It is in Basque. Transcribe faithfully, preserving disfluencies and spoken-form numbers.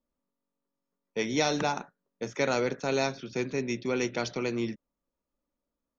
Egia al da ezker abertzaleak zuzentzen dituela ikastolen ildoak?